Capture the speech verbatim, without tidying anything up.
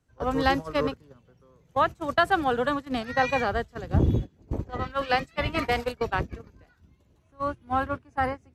अब हम लंच करने, बहुत छोटा सा मॉल रोड है, मुझे नैनीताल का ज़्यादा अच्छा लगा। तो अब हम लोग लंच करेंगे, then will go back to hotel. So mall road के सारे